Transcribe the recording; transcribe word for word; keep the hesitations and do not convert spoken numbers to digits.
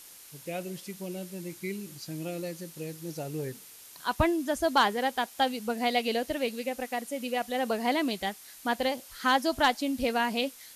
त्या दृष्टिकोनातून देखील संग्रहालयाचे प्रयत्न चालू आहेत. आपण जसं बाजारात आत्ता बघायला गेलो तर वेगवेगळ्या प्रकारचे दिवे आपल्याला बघायला मिळतात, मात्र हा जो प्राचीन ठेवा आहे